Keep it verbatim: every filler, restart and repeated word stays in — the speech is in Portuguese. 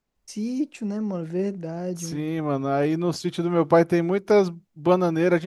Sítio, né, mano? Verdade, mano. Sim, mano. Aí no sítio do meu pai tem muitas bananeiras.